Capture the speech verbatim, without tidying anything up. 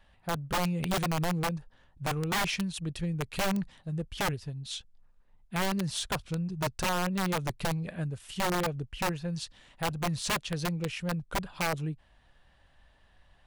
had been, even in England, the relations between the king and the Puritans. And in Scotland, the tyranny of the king and the fury of the Puritans had been such as Englishmen could hardly